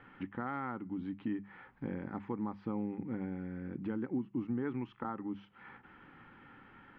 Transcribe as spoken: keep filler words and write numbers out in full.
de cargos e que é, a formação, é, de, os, os mesmos cargos